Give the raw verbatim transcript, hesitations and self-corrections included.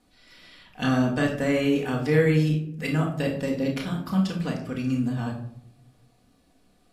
Uh, but they are very, they're not, they, they, they can't contemplate putting in the hard